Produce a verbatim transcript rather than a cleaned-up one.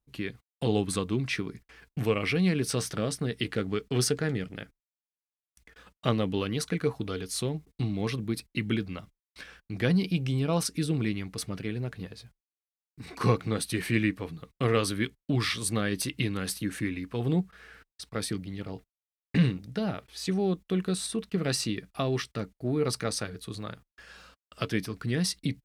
лоб задумчивый, выражение лица страстное и как бы высокомерное. Она была несколько худа лицом, может быть, и бледна. Ганя и генерал с изумлением посмотрели на князя. «Как Настя Филипповна? Разве уж знаете и Настю Филипповну?» — спросил генерал. «Да, всего только сутки в России, а уж такую раскрасавицу знаю», — ответил князь и